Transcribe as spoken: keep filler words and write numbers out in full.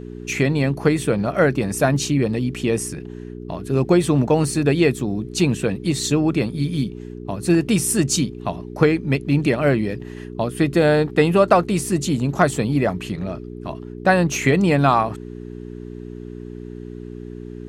全年亏损了 二点三七元的 E P S， 哦，这个归属母公司的业主净损 十五点一亿，哦，这是第四季，哦，亏 零点二元，哦，所以这等于说到第四季已经快损益两平了，哦，但是全年啦，